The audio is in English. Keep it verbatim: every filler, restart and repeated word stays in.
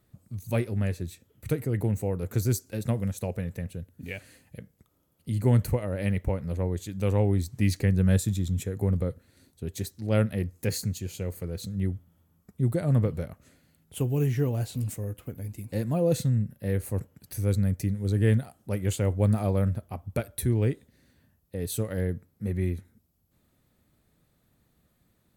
vital message, particularly going forward, because this it's not going to stop anytime soon. Yeah. It, you go on Twitter at any point and there's always there's always these kinds of messages and shit going about. So just learn to distance yourself for this and you'll, you'll get on a bit better. So what is your lesson for twenty nineteen? Uh, my lesson uh, for twenty nineteen was, again, like yourself, one that I learned a bit too late. Uh, sort of maybe